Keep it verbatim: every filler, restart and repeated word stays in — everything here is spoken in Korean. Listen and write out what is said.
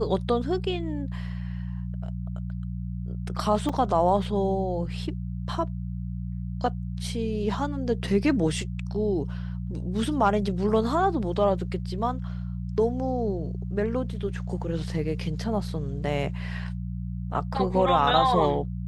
어떤 흑인 가수가 나와서 힙합 같이 하는데 되게 멋있고 무- 무슨 말인지 물론 하나도 못 알아듣겠지만 너무 멜로디도 좋고 그래서 되게 괜찮았었는데 아 아, 그거를 알아서 그러면